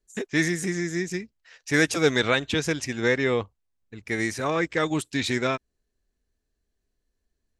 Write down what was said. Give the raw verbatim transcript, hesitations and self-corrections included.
Sí, sí, sí, sí, sí, sí. Sí, de hecho, de mi rancho es el Silverio el que dice, ¡ay, qué agusticidad!